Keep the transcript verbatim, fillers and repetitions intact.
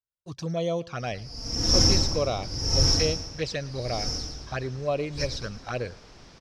उथुमायाव थानाय छत्तीसगढ़आ गंसे बेसेन बह्रा हारिमुआरि नेरसोन आरो